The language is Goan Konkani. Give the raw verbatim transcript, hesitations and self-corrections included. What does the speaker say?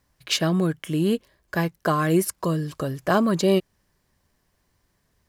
रिक्षा म्हटली काय काळीज कलकलता म्हजें.